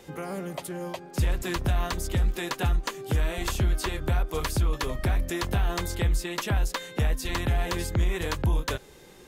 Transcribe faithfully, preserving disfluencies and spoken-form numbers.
пролетел. Где ты там, с кем ты там? Я ищу тебя повсюду. Как ты там, с кем сейчас? Я теряюсь в мире будто.